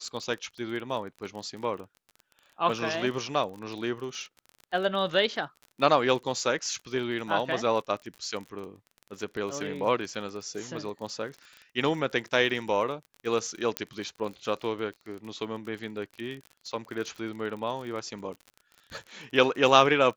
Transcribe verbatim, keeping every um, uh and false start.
se consegue despedir do irmão e depois vão-se embora. Okay. Mas nos livros não, nos livros... Ela não o deixa? Não, não, ele consegue se despedir do irmão, okay. mas ela está tipo sempre a dizer para ele se ir embora e cenas assim, Sim. mas ele consegue. E no momento em que está a ir embora, ele, ele tipo diz, pronto, já estou a ver que não sou mesmo bem-vindo aqui, só me queria despedir do meu irmão e vai-se embora. Ele, ele a abrir a